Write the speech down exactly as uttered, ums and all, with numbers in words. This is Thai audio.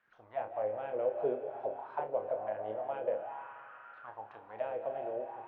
ผมอยากไปมากแล้วคือผมคาดหวังกับงานนี้มากๆแต่ทำไมผมถึงไม่ได้ก็ไม่รู้